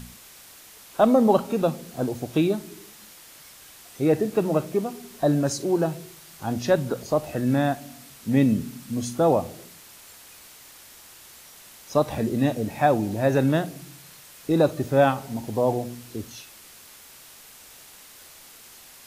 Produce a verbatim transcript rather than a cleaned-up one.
أما المركبة الأفقية هي تلك المركبة المسؤولة عن شد سطح الماء من مستوى سطح الإناء الحاوي لهذا الماء إلى ارتفاع مقداره H.